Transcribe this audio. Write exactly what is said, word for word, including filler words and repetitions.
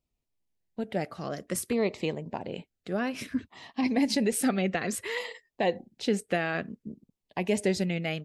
what do I call it? The spirit feeling body. Do I? I mentioned this so many times, but just, uh, I guess there's a new name